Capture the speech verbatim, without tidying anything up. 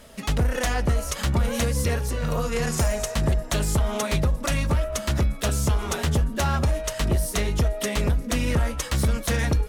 Paradise, мое сердце оверсайз. Это самый добрый вайб, это самое чудо. Если чё, ты набирай. Солнце